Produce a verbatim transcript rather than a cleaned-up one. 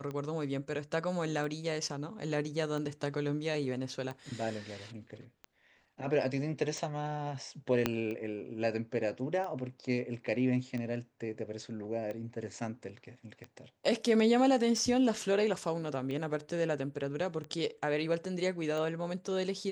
recuerdo muy bien, pero está como en la orilla esa, ¿no? En la orilla donde está Colombia y Venezuela. Vale, claro, es increíble. Ah, pero ¿a ti te interesa más por el, el- la temperatura o porque el Caribe en general te, te parece un lugar interesante el que, el que estar? Es que me llama la atención la flora y la fauna también, aparte de la temperatura, porque, a ver, igual tendría cuidado al momento de elegir